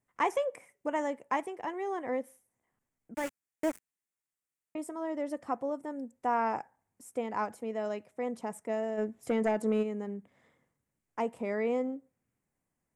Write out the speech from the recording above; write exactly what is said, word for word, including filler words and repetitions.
I think what I like, I think Unreal on Earth, like, very similar. There's a couple of them that stand out to me, though. Like, Francesca stands out to me, and then Icarian.